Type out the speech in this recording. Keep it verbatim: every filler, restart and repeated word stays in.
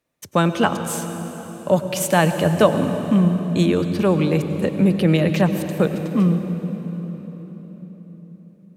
på en plats och stärka dem mm. är otroligt mycket mer kraftfullt. Mm.